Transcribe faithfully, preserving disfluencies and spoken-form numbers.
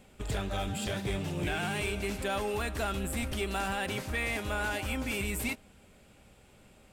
changamshage mwili. Naahidi nitauweka mziki mahali pema, Imbiri